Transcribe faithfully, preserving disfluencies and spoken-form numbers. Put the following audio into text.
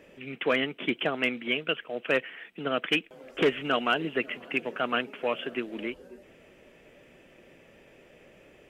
mitoyenne qui est quand même bien parce qu'on fait une rentrée quasi normale. Les activités vont quand même pouvoir se dérouler.